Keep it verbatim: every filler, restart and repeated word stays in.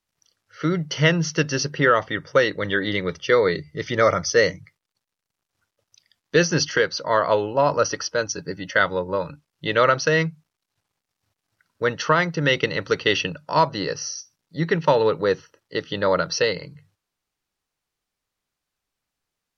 Food tends to disappear off your plate when you're eating with Joey, if you know what I'm saying. Business trips are a lot less expensive if you travel alone. You know what I'm saying? When trying to make an implication obvious, you can follow it with, if you know what I'm saying.